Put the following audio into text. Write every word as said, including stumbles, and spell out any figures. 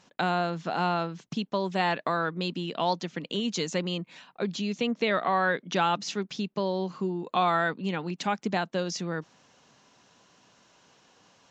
of of people that are maybe all different ages? I mean, or do you think there are jobs for people who are, you know, we talked about those who are